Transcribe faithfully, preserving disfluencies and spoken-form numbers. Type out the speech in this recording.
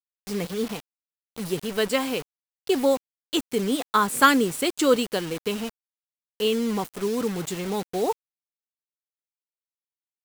نہیں ہیں۔ یہی وجہ ہے کہ وہ اتنی آسانی سے چوری کر لیتے ہیں۔ ان مفرور مجرموں کو